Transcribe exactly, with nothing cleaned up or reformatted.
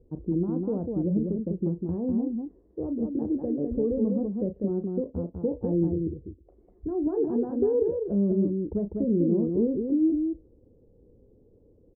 आपकी माँ को, आपकी बहन को स्ट्रेच मार्क्स आए हैं, तो आप जितना भी कर ले थोड़े बहुत स्ट्रेच मार्क्स तो आपको आएंगे। Now one another um, question, you know, is